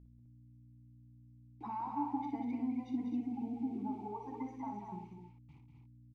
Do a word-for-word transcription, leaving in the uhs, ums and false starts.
Paare verständigen sich mit diesen Hunden über große Distanzen.